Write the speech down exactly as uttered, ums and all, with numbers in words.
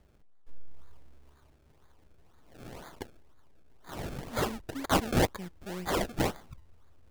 Петровская площадь.